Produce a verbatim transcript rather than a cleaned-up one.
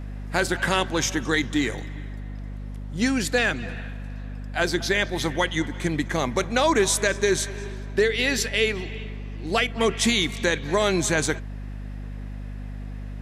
has accomplished a great deal. Use them as examples of what you can become. But notice that there's, there is a leitmotif that runs as a